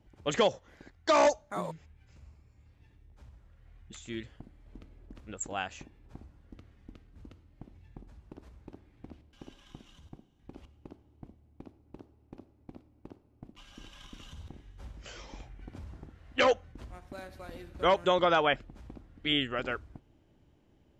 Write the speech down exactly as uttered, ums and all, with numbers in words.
Let's go. Go! Oh. This dude. I'm the Flash. Nope. My flashlight is gone. Nope, don't go that way. He's right there.